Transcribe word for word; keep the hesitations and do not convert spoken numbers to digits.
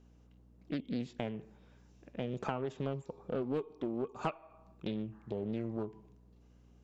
It is an encouragement for her work to work hard in the new world.